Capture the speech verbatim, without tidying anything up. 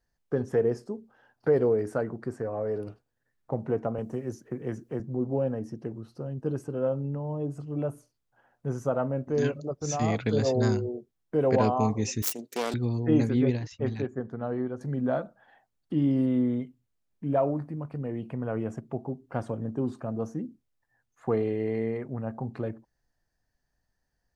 vencer esto, pero es algo que se va a ver completamente, es, es, es muy buena y si te gusta Interestelar no es relac- necesariamente Sí, relacionada, relacionado, pero, pero pero como que va, se siente algo, sí, una se vibra siente, eh, similar. se siente una vibra similar. Y la última que me vi, que me la vi hace poco, casualmente buscando así, fue una con Clive.